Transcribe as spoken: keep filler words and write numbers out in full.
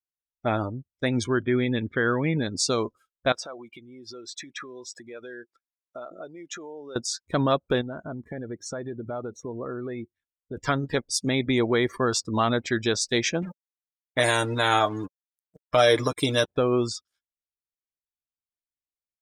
um, things we're doing and farrowing. And so that's how we can use those two tools together. Uh, a new tool that's come up and I'm kind of excited about, it's a little early. The tongue tips may be a way for us to monitor gestation. And um, by looking at those